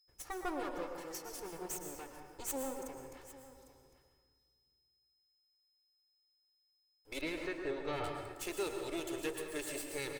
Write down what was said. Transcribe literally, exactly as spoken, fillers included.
성공 여부 바로 소개해 보겠습니다. 이승용 기자입니다. 미래에셋 배우가 취득 무료 전자투표 시스템